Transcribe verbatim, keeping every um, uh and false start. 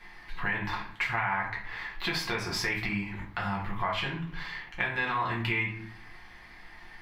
print, track, just as a safety uh, precaution. And then I'll engage